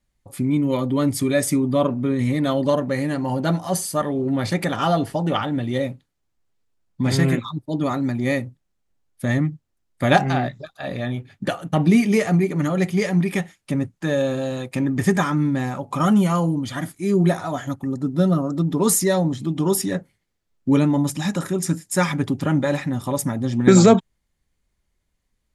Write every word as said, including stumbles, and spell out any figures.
في مين وعدوان ثلاثي وضرب هنا وضرب هنا، ما هو ده مأثر ومشاكل على الفاضي وعلى المليان. مشاكل امم. على الفاضي وعلى المليان. فاهم؟ فلا امم. لا يعني ده، طب ليه ليه امريكا، ما انا هقول لك ليه امريكا كانت آه، كانت بتدعم آه، اوكرانيا ومش عارف ايه، ولا واحنا كنا ضدنا ضد روسيا ومش ضد روسيا، ولما مصلحتها خلصت اتسحبت، وترامب قال احنا خلاص ما عدناش بندعم. بالظبط.